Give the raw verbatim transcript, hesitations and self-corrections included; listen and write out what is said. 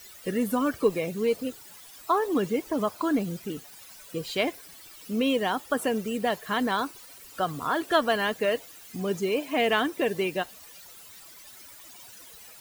Resort کو گئے ہوئے تھے اور مجھے توقع نہیں تھی کہ شیف میرا پسندیدہ کھانا کمال کا بنا کر مجھے حیران کر دے گا۔